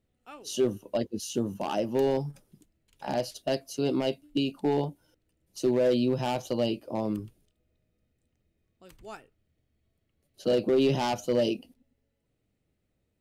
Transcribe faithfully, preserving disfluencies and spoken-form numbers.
Oh. Sur like a survival aspect to it might be cool. To where you have to like um. Like what? So like where you have to like.